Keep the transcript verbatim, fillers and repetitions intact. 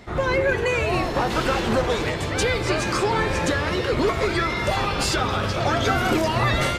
Buy your name! I forgot to delete it. Jesus Christ, Daddy! Look at your font size! Are you blind?